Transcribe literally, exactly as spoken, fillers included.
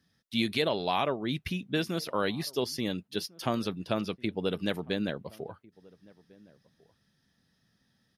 Do you get a lot of repeat business, or are you still seeing just tons and tons of people that have never been there before?